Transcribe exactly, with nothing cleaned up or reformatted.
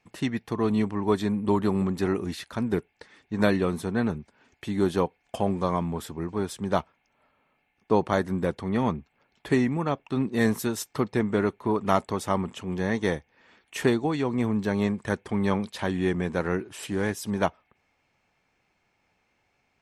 티비 토론이 불거진 노령 문제를 의식한 듯 이날 연설에는 비교적 건강한 모습을 보였습니다. 또 바이든 대통령은 퇴임을 앞둔 옌스 스톨텐베르크 나토 사무총장에게 최고 영예훈장인 대통령 자유의 메달을 수여했습니다.